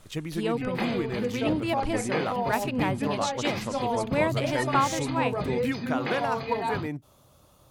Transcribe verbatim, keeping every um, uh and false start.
He opened it, and reading the epistle, recognizing its gist, he was aware that his father's wife